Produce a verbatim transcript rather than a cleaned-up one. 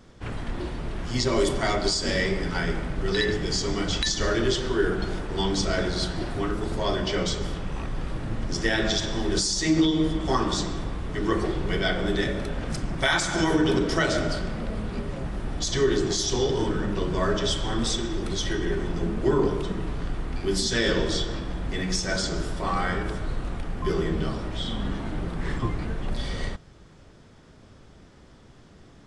He's always proud to say, and I relate to this so much, he started his career alongside his wonderful father, Joseph. His dad just owned a single pharmacy in Brooklyn, way back in the day. Fast forward to the present, Stuart is the sole owner of the largest pharmaceutical distributor in the world, with sales in excess of five billion dollars.